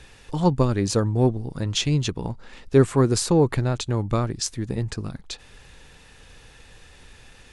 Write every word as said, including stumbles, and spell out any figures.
All bodies are mobile and changeable, therefore the soul cannot know bodies through the intellect.